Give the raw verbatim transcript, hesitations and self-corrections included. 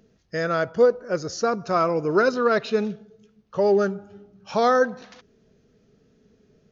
And I put as a subtitle, The Resurrection, colon, hard